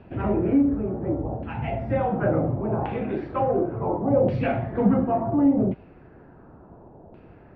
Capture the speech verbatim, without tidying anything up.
I don't need clean paper. I excel better when I hit the stove. A real chef can whip up three